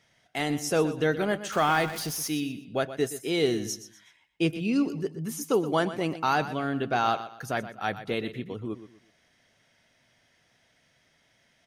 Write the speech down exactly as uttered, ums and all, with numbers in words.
And so they're going to try to see what this is. If you, th- this is the one thing I've learned about, because I've, I've dated people who